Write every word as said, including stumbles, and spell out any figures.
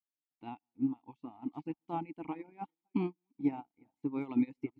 että mä osaan asettaa niitä rajoja. Mm. Ja, ja se voi olla myös